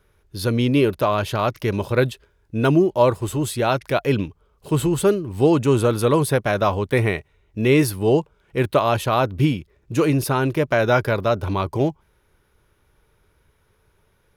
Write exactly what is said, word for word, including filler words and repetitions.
زمینی ارتعاشات کے مخرج، نمو اور خصوصیات کا علم خصوصاً وہ جو زلزلوں سے پیدا ہوتے ہیں نیز وہ ارتعاشات بھی جو انسان کے پیدا کردہ دھماکوں